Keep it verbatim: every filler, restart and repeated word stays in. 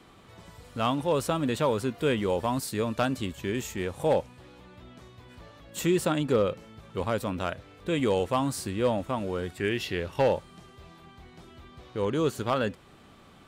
然后三米的效果是对友方使用单体绝学后，驱散一个有害状态。对友方使用范围绝学后，有 百分之六十 的